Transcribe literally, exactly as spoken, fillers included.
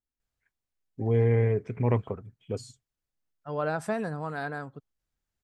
وتتمرن كارديو بس. هو انا فعلا، هو انا انا كنت